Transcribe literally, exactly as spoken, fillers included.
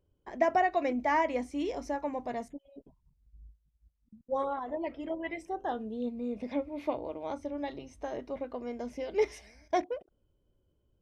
Da para comentar y así, o sea, como para así. Guau, ahora la quiero ver esta también, Edgar, por favor, vamos a hacer una lista de tus recomendaciones.